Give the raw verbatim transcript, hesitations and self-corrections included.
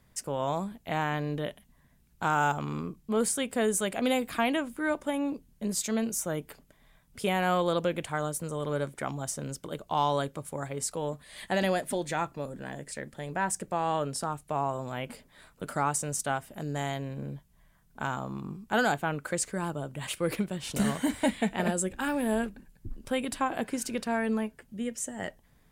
school, and um, mostly because, like, I mean, I kind of grew up playing instruments, like piano, a little bit of guitar lessons, a little bit of drum lessons, but, like, all, like, before high school. And then I went full jock mode, and I, like, started playing basketball and softball and, like, lacrosse and stuff. And then, um, I don't know, I found Chris Carrabba of Dashboard Confessional, and I was like, I'm going to play guitar, acoustic guitar, and, like, be upset.